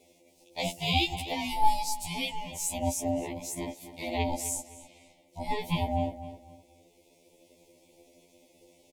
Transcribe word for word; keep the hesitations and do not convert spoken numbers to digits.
I think I was doing some sort of stuff and I was moving.